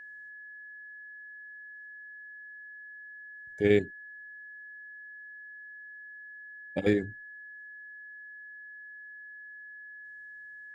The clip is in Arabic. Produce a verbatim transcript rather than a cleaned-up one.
اوكي. ايوه.